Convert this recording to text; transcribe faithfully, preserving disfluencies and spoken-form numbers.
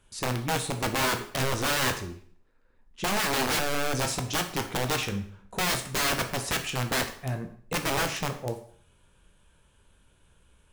some use of the word anxiety. Generally, that means a subjective condition caused by the perception that an evolution of